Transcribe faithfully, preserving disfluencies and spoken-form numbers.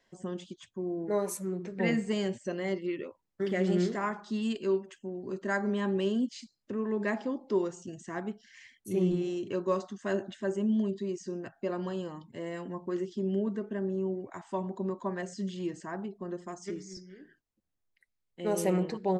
Noção de que, tipo, Nossa, muito bom. presença, né? De, que a gente Uhum, tá aqui, eu, tipo, eu trago minha mente pro lugar que eu tô, assim, sabe? sim. E eu gosto fa- de fazer muito isso na- pela manhã. É uma coisa que muda pra mim o- a forma como eu começo o dia, sabe? Quando eu faço isso. Uhum. Nossa, é muito bom.